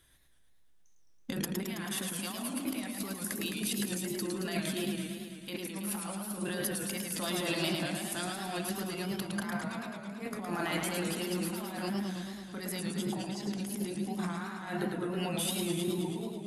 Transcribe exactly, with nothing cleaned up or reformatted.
Eu também acho, assim, óbvio que tem as suas críticas e tudo, né, que eles não falam sobre as questões de alimentação, eles poderiam tocar, reclama, né, dizendo que eles não falaram, por exemplo, de como isso tem sido empurrado por um motivo de